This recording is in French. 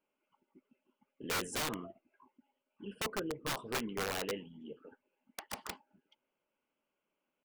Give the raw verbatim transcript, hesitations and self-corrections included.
Les hommes, il faut que nous parvenions à les lire.